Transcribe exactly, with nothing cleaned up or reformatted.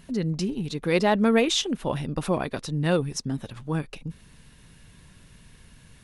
and indeed a great admiration for him before I got to know his method of working.